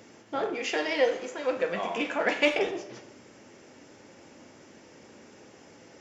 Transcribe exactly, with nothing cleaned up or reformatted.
Huh? You sure that it's not even grammatically correct?